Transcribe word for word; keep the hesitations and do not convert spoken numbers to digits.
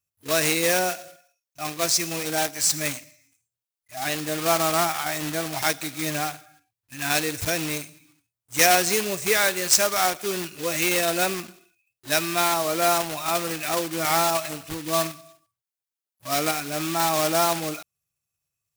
وهي تنقسم إلى قسمين عند البررة عند المحققين من أهل الفن. جازم فعل سبعة وهي لم لما ولام أمر أو دعاء تضم ولا لما ولام